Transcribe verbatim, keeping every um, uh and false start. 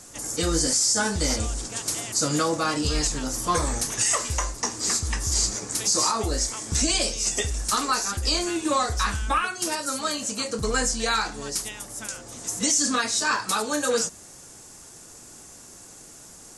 It was a Sunday, so nobody answered the phone. So I was pissed. I'm like, I'm in New York. I finally have the money to get the Balenciagas. This is my shot. My window is